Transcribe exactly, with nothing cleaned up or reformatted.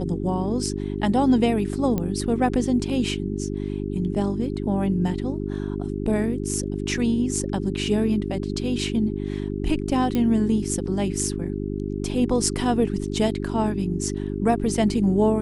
the walls and on the very floors were representations, in velvet or in metal, of birds, of trees, of luxuriant vegetation, picked out in reliefs of lacework, tables covered with jet carvings representing war